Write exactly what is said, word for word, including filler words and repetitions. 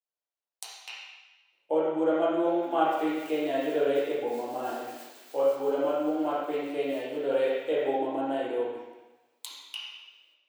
Od bura maduong' mar piny Kenya yudore e boma mane? Od bura maduong' mar piny Kenya yudore e boma ma Nairobi.